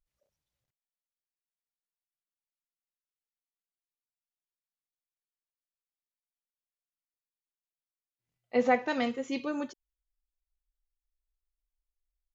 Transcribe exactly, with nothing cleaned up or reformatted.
Exactamente, sí, pues muchas